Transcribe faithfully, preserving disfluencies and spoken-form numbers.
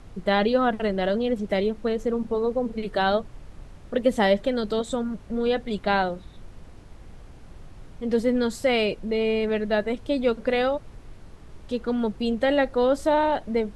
Universitarios o arrendar a universitarios puede ser un poco complicado porque sabes que no todos son muy aplicados. Entonces, no sé, de verdad es que yo creo que como pinta la cosa, de